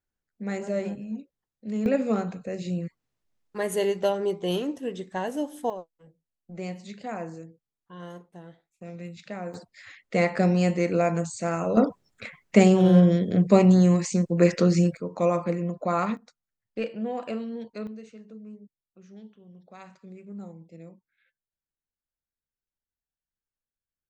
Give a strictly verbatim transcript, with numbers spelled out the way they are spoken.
Mas Aham. aí nem levanta, tadinho, Mas ele dorme dentro de casa ou fora? dentro de casa. Ah, tá. Tá dentro de casa. Tem a caminha dele lá na sala. Tem Ah, um, um paninho, assim, um cobertorzinho que eu coloco ali no quarto. E não- eu, não, eu não deixo ele dormir junto no quarto comigo, não, entendeu?